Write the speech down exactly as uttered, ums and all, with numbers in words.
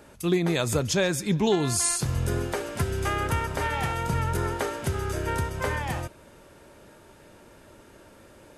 Linija za džez i bluz.